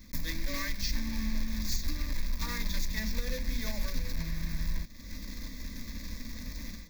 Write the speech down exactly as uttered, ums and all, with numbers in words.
thing I choose. I just can't let it be over.